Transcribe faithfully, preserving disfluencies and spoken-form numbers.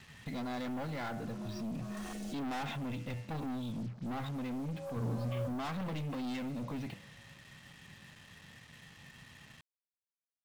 Chegar na área molhada da cozinha. E mármore é poroso. Mármore é muito poroso. Mármore em banheiro é uma coisa que